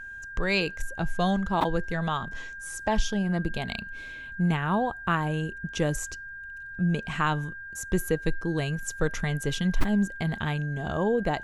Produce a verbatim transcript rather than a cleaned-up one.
breaks a phone call with your mom, especially in the beginning. Now I just have specific lengths for transition times, and I know that